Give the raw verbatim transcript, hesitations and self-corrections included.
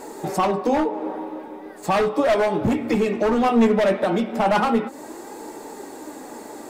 ফালতু ফালতু এবং ভিত্তিহীন অনুমান নির্ভর একটা মিথ্যা ডাহা